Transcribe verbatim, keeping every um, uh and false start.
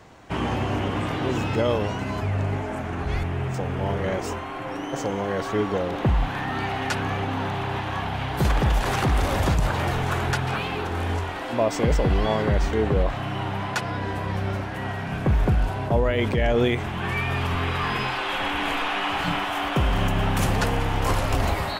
Let's go. That's a long ass. That's a long ass field goal. I'm about to say that's a long ass field goal. All right, Galley.